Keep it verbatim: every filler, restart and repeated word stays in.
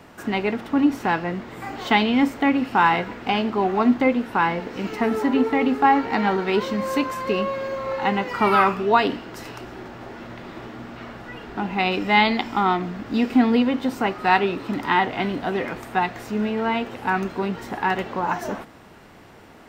negative twenty-seven, shininess thirty-five, angle one thirty-five, intensity thirty-five, and elevation sixty, and a color of white. Okay, then um, you can leave it just like that, or you can add any other effects you may like. I'm going to add a glass effect.